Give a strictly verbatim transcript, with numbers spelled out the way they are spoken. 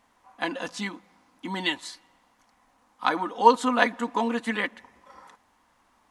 and achieve eminence. I would also like to congratulate